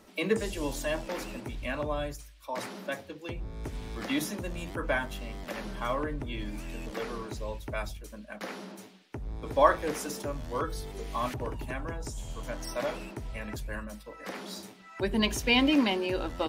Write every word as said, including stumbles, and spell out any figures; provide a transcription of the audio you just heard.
Individual samples can be analyzed cost-effectively, reducing the need for batching and empowering you to deliver results faster than ever. The barcode system works with onboard cameras to prevent setup and experimental errors. With an expanding menu of both